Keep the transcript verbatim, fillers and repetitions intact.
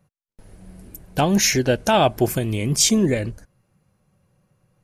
当时的大部分年轻人